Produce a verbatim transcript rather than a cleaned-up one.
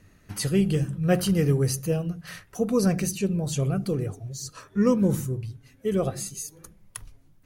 Trig, matinée de western, propose un questionnement sur l'intolérance, l'homophobie et le racisme.